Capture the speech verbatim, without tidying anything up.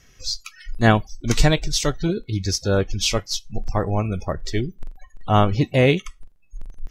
Now, the mechanic constructed it. He just uh, constructs part one and then part two. Um, hit A,